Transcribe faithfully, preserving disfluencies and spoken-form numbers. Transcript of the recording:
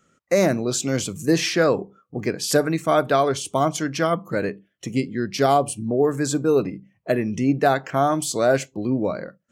And listeners of this show will get a seventy-five dollars sponsored job credit to get your jobs more visibility at Indeed.com slash Blue Wire.